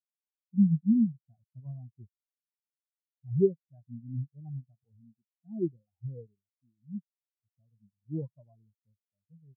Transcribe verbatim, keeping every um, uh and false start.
ymmärtää, että tavallaan kun sä hyökkäät niin niihin elämäntapoihin niin täydellä höyryllä kiinni, että olet niin ruokavalio kohtaan, se